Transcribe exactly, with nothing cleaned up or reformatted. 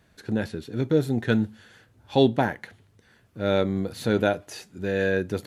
Knesset. If a person can hold back um, so that there does